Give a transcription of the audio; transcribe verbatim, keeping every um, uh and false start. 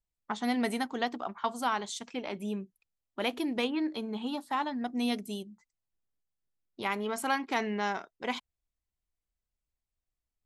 عشان المدينة كلها تبقى محافظة على الشكل القديم، ولكن باين إن هي فعلا مبنية جديد. يعني مثلا كان رحلة